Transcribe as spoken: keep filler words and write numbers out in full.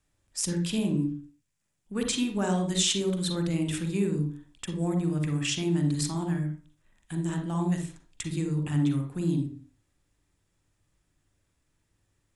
Sir King, wit ye well this shield was ordained for you, to warn you of your shame and dishonour, and that longeth to you and your queen.